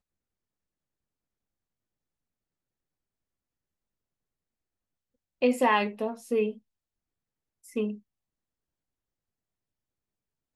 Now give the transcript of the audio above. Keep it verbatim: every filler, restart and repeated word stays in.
Exacto, sí, sí.